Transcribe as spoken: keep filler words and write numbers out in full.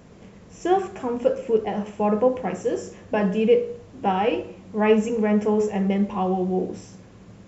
served comfort food at affordable prices but did it by rising rentals and manpower woes